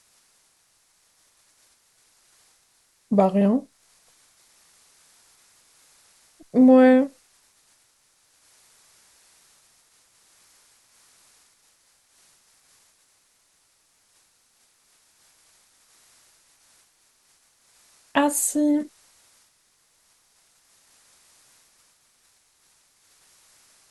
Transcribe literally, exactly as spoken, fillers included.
Bah rien. Ouais. Ah si.